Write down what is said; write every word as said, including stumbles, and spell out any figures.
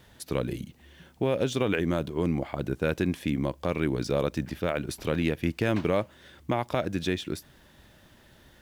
الأسترالي. وأجرى العماد عون محادثات في مقر وزارة الدفاع الأسترالية في كامبرا مع قائد الجيش الأسترالي